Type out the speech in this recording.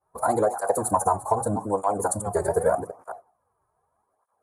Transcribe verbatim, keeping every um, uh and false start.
Eingeleitete Rettungsmaßnahmen konnten nur neun Besatzungsmitglieder gerettet werden.